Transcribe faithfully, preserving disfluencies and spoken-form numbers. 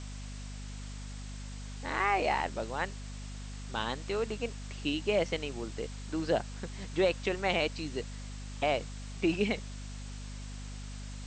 हाँ यार भगवान मानते हो, लेकिन ठीक है ऐसे नहीं बोलते। दूसरा जो एक्चुअल में है चीज है, ठीक है।